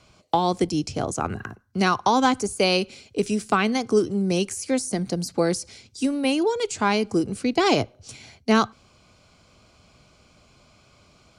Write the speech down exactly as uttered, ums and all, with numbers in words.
all the details on that. Now, all that to say, if you find that gluten makes your symptoms worse, you may want to try a gluten-free diet. Now,